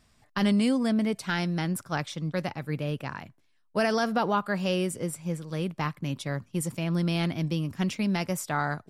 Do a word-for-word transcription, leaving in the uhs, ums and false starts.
on a new limited-time men's collection for the everyday guy. What I love about Walker Hayes is his laid-back nature. He's a family man, and being a country megastar,